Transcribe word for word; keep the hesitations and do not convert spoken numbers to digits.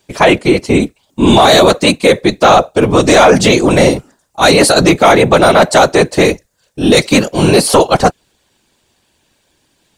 लिखाई की थी। मायावती के पिता प्रभुदयाल जी उन्हें आई ए एस अधिकारी बनाना चाहते थे, लेकिन उन्नीस सौ अठहत्तर